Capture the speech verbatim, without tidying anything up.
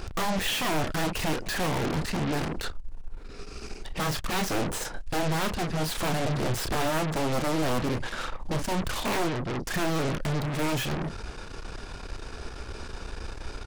I'm sure I can't tell what he meant. His presence and that of his friend inspired the little lady with intolerable terror and aversion.